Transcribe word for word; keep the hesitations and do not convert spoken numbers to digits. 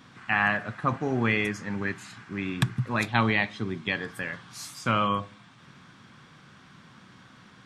at a couple ways in which we, like how we actually get it there. So